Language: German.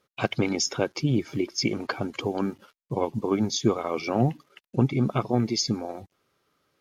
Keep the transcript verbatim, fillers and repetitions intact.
Administrativ liegt sie im Kanton Roquebrune-sur-Argens und im Arrondissement